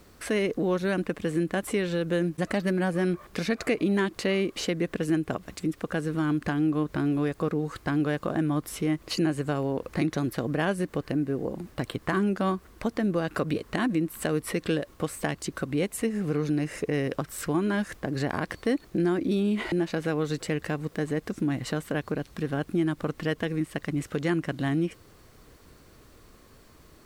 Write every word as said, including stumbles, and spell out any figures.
Sobie ułożyłam tę prezentację, żeby za każdym razem troszeczkę inaczej siebie prezentować. Więc pokazywałam tango, tango jako ruch, tango jako emocje. To się nazywało Tańczące obrazy, potem było takie tango. Potem była kobieta, więc cały cykl postaci kobiecych w różnych y, odsłonach, także akty. No i nasza założycielka W T Z-ów, moja siostra akurat prywatnie na portretach, więc taka niespodzianka dla nich.